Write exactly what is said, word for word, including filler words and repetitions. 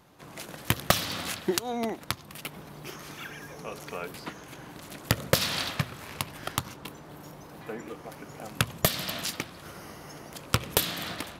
That's close. Don't look back at the camera.